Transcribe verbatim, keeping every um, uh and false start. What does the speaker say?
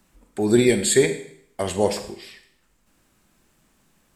Podrien ser els boscos.